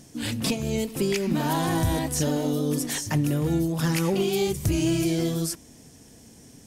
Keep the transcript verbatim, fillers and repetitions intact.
Can't feel my toes. I know how it feels.